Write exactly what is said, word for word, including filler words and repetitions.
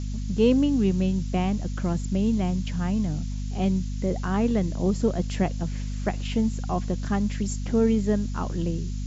gaming remained banned across mainland China, and the island also attracts a fraction of the country's tourism outlay.